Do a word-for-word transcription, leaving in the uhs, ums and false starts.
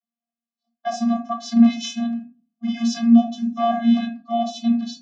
As an approximation, we use a multivariate Gaussian distribution.